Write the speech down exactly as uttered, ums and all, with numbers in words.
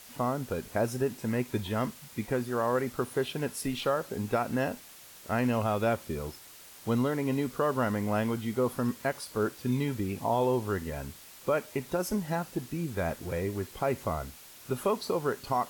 fun, but hesitant to make the jump because you're already proficient at C Sharp and dot net? I know how that feels. When learning a new programming language, you go from expert to newbie all over again. But it doesn't have to be that way with Python. The folks over at Talk